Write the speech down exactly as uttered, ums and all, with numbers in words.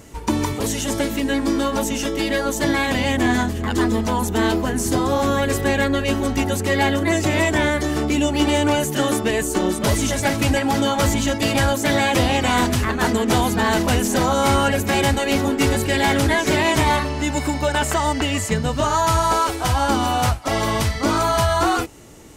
Vos y yo hasta el fin del mundo, vos y yo tirados en la arena, amándonos bajo el sol, esperando bien juntitos que la luna llena ilumine nuestros besos. Vos y yo hasta el fin del mundo, vos y yo tirados en la arena, amándonos bajo el sol, esperando bien juntitos que la luna llena dibuja un corazón diciendo oh, oh, oh.